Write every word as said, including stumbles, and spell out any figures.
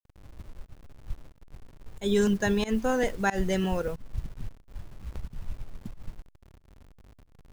Ayuntamiento de Valdemoro.